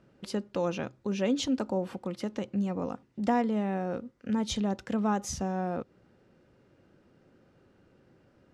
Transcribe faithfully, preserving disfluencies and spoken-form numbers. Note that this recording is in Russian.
тоже. У женщин такого факультета не было. Далее начали открываться